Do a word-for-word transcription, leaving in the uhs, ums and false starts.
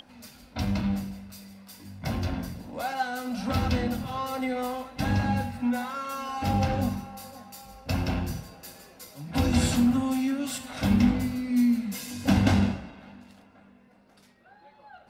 Well, I'm drumming on your head now, but it's no use screaming.